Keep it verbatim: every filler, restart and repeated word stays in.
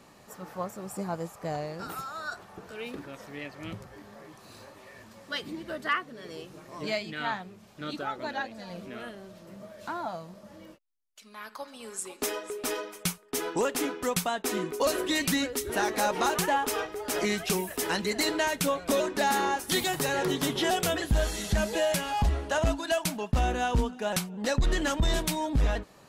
before, so we'll see how this goes. Uh, three. Go three as well. Wait, can you go diagonally? Or? Yeah, you no, can. No you can't go diagonally. No. Oh. Kinako music. Oti property, Oskidi, Takabata, Icho, and the Dinacho, Koda, Sigara, the German, Mister Chapera, Tavaguda Para Wokan, Negudina Munga.